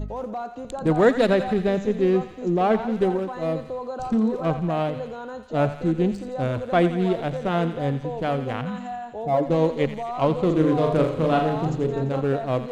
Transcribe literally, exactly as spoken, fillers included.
The work that I presented is largely the work of two of my uh, students, uh, Faizi Asan and Xiao Yang, although it's also the result of collaboration with a number of